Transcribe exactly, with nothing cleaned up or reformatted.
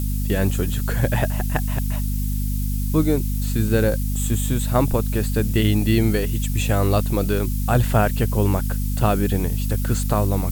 diyen çocuk. Bugün sizlere süssüz hem podcast'te değindiğim ve hiçbir şey anlatmadığım alfa erkek olmak tabirini, işte kız tavlamak,